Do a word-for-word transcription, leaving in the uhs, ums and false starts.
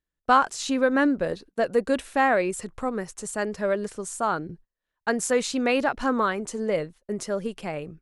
But she remembered that the good fairies had promised to send her a little son, and so she made up her mind to live until he came.